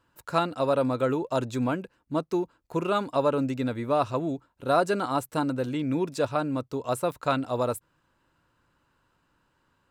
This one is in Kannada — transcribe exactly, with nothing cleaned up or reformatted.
ಸೈಫ್ ಖಾನ್ ಅವರ ಮಗಳು ಅರ್ಜುಮಂಡ್ ಮತ್ತು ಖುರ್ರಾಮ್ ಅವರೊಂದಿಗಿನ ವಿವಾಹವು ರಾಜನ ಆಸ್ಥಾನದಲ್ಲಿ ನೂರ್ ಜಹಾನ್ ಮತ್ತು ಅಸಫ್ ಖಾನ್ ಅವರ